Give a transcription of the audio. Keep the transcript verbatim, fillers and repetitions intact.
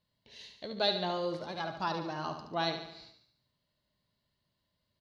Everybody knows I got a potty mouth, right?